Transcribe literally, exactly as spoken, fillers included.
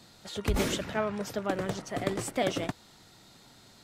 czasu, kiedy przeprawa mostowa na rzece Elsterze